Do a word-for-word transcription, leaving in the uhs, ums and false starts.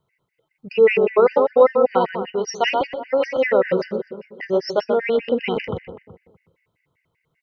During World War One, the site was chosen as a submarine command.